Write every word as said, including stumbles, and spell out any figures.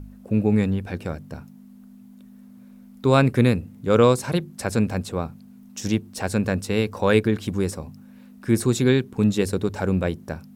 공공연히 밝혀왔다. 또한 그는 여러 사립자선단체와 주립자선단체에 거액을 기부해서 그 소식을 본지에서도 다룬 바 있다.